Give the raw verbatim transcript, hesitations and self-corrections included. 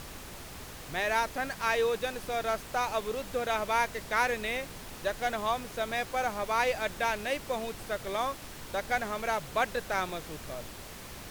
Marathon आयोजनसँ रस्ता अवरुद्ध रहबाक कारणेँ जखन हम समय पर हवाई अड्डा नहि पहुँचि सकलहुँ तखन हमरा बड्ड तामस उठल।